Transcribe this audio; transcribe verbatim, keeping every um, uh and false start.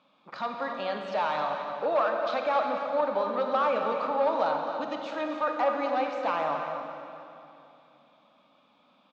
Comfort and style. Or check out an affordable and reliable Corolla with a trim for every lifestyle.